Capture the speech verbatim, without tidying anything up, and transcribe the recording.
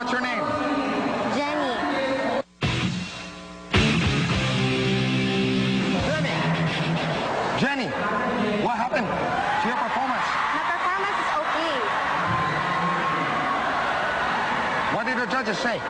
What's your name? Jenny. Jenny. Jenny, what happened to your performance? My performance is okay. What did the judges say?